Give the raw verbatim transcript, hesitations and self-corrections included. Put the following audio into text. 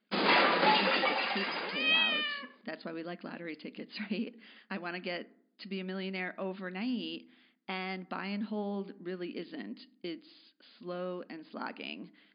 keeps pay out. That's why we like lottery tickets, right? I want to get to be a millionaire overnight, and buy and hold really isn't. It's slow and slogging.